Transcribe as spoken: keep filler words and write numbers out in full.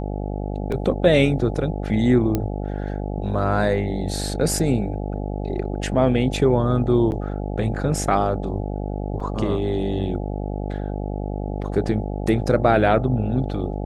Eu tô bem, tô tranquilo, mas assim, eu- ultimamente eu ando bem cansado, Ah, porque porque eu tenho, tenho trabalhado muito.